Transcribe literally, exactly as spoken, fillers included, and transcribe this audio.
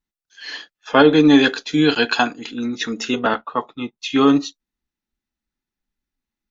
Folgende Lektüre kann ich Ihnen zum Thema Kognitions